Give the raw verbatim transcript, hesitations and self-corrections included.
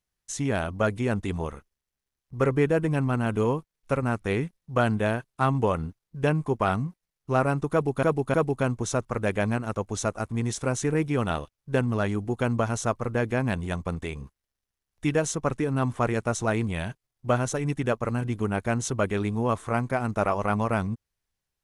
Sia bagian timur. Berbeda dengan Manado, Ternate, Banda, Ambon, dan Kupang, Larantuka buka buka bukan pusat perdagangan atau pusat administrasi regional, dan Melayu bukan bahasa perdagangan yang penting. Tidak seperti enam varietas lainnya, bahasa ini tidak pernah digunakan sebagai lingua franca antara orang-orang